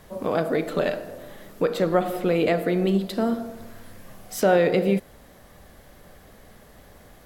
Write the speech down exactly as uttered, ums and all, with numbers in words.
or every clip, which are roughly every metre. So if you